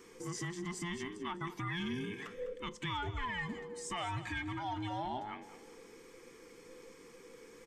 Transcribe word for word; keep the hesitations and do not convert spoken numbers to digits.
Decision, decision number three. Let's go. Silent King of all y'all.